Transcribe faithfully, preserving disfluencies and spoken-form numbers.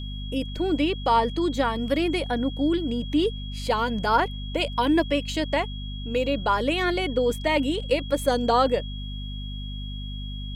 इत्थूं दी पालतू जानवरें दे अनुकूल नीति शानदार ते अनअपेक्षत ऐ। मेरे बालें आह्‌ले दोस्तै गी एह् पसंद औग!